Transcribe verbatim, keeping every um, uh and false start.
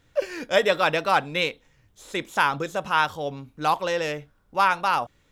เอ้ยเดี๋ยวก่อนเดี๋ยวก่อนนี่สิบสามพฤษภาคมล็อกเลยเลยว่างเปล่า